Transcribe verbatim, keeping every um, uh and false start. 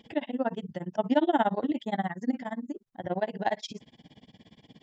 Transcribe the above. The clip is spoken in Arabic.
فكرة حلوة جدًا. طب يالّا باقول لِك إيه، أنا هاعزمِك عندي، أدوّقِك بقى الcheese